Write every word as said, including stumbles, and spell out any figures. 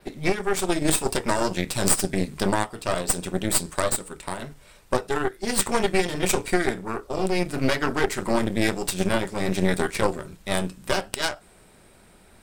Universally useful technology tends to be democratized and to reduce in price over time, but there is going to be an initial period where only the mega rich are going to be able to genetically engineer their children, and that gap